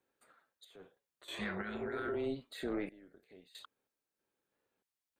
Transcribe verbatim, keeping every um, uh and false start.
Strategy to review the case.